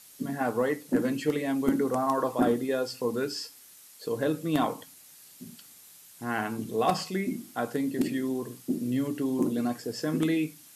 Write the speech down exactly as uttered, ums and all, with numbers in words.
may have, right? Eventually, I'm going to run out of ideas for this. So help me out. And lastly, I think if you're new to Linux assembly,